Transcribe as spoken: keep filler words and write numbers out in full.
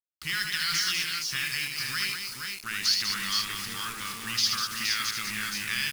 Pierre Gasly had a great, great race going on before the restart fiasco near the end.